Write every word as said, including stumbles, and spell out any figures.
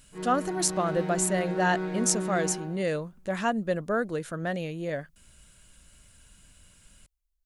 Jonathan responded by saying that, insofar as he knew, there hadn't been a burglary for many a year.